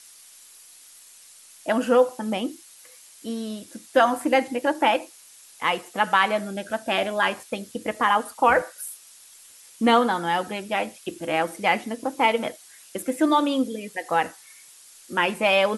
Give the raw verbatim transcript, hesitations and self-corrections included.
É um jogo também. E tu, tu é um auxiliar de necrotério. Aí tu trabalha no necrotério lá e tu tem que preparar os corpos. Não, não, não é o Graveyard Keeper, é auxiliar de necrotério mesmo. Eu esqueci o nome em inglês agora. Mas é o,